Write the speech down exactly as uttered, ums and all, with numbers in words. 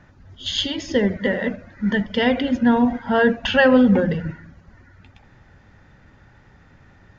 She said that the cat is now her travel buddy.